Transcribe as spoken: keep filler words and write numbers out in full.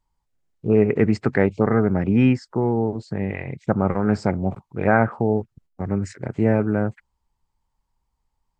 Eh, he visto que hay torre de mariscos, eh, camarones al mojo de ajo, camarones a la diabla.